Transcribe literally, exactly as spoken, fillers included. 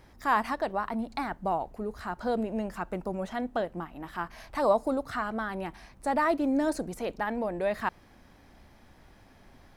ค่ะถ้าเกิดว่าอันนี้แอบบอกคุณลูกค้าเพิ่มนิดนึงค่ะเป็นโปรโมชั่นเปิดใหม่นะคะถ้าเกิดว่าคุณลูกค้ามาเนี่ยจะได้ดินเนอร์สุดพิเศษด้านบนด้วยค่ะ